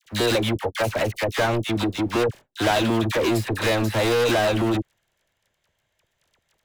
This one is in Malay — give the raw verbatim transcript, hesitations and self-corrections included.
Dia lagi fokus kat ais kacang, tiba-tiba lalu dekat Instagram saya, lalu